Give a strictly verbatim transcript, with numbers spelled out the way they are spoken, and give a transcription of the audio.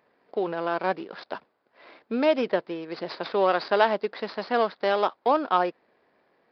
kuunnellaan radiosta. Meditatiivisessa suorassa lähetyksessä selostajalla on aika